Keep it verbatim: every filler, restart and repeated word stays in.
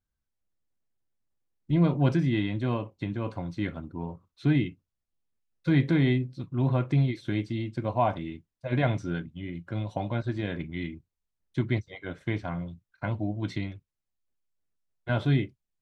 因为我自己也研究研究统计很多，所以所以对于如何定义随机这个话题，在量子的领域跟宏观世界的领域，就变成一个非常含糊不清。那所以